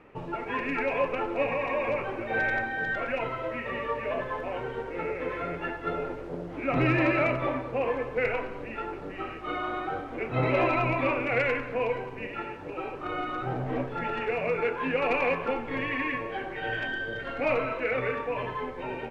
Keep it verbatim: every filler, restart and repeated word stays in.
La mia conforte affidi, nel trono lei fortito, la figlia le piace un brindisi, spargere il vostro